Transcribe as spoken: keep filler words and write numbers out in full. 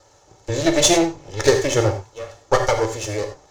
usually fishing you get fish or not? What type of fish you get?